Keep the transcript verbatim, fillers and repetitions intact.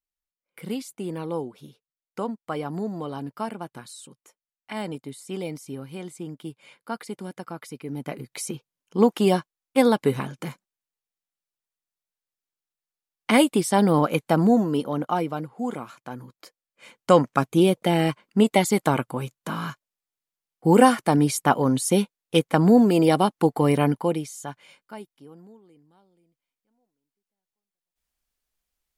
Kristiina Louhi, Tomppa ja Mummolan karvatassut. Äänitys Silensio Helsinki kaksituhattakaksikymmentäyksi. Lukija Ella Pyhältö. Äiti sanoo, että mummi on aivan hurahtanut. Tomppa tietää, mitä se tarkoittaa. Hurahtamista on se, että mummin ja vappukoiran kodissa kaikki on mullin mallin.